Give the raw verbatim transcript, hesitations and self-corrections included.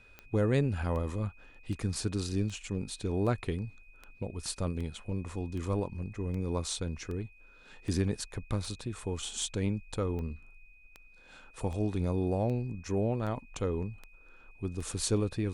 wherein, however, he considers the instrument still lacking, notwithstanding its wonderful development during the last century, is in its capacity for sustained tone, for holding a long, drawn-out tone with the facility of